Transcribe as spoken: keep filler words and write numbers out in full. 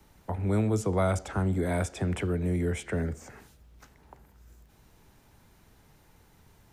When was the last time you asked him to renew your strength?